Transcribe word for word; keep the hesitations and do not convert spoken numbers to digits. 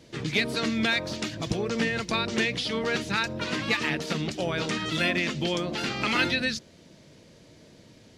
You get some Max, I put them in a pot, make sure it's hot. You add some oil, let it boil. I mind you this.